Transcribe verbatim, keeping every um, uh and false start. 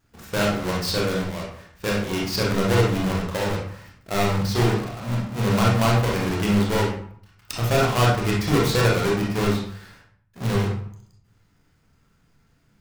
thirty-one seven or thirty-eight seven, or whatever you want to call it. Um, so, you know, my, my point of the game as well, I find it hard to get too upset about it because, you know,